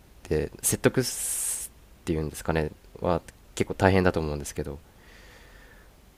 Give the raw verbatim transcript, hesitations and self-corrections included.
で説得っていうんですかねは結構大変だと思うんですけど、